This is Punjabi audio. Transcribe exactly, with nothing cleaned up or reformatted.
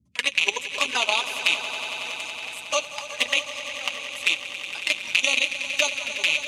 ਆਪਣੇ ਦੋਸਤ ਤੋਂ ਨਾਰਾਜ਼ ਸੀ।